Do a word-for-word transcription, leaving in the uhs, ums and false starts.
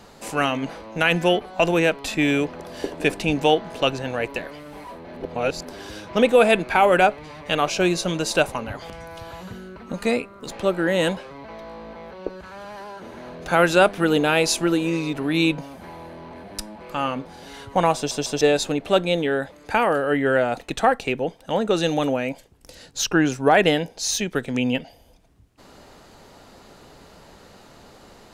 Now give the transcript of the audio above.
from nine volt all the way up to fifteen volt, plugs in right there. Was. Let me go ahead and power it up and I'll show you some of the stuff on there. Okay, let's plug her in. Powers up, really nice, really easy to read. Um, one also says this, when you plug in your power or your uh, guitar cable, it only goes in one way, screws right in, super convenient.